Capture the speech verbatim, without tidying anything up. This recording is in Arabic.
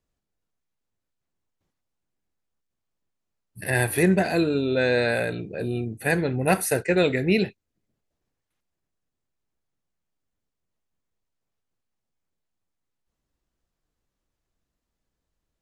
آه، فين بقى ال- ال- ال- فاهم المنافسة كده الجميلة.